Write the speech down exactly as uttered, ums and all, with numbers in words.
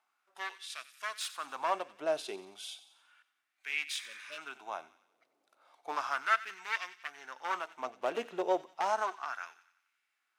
Po sa Thoughts from the Mount of Blessings, page one oh one. Kung hanapin mo ang Panginoon at magbalik loob araw-araw,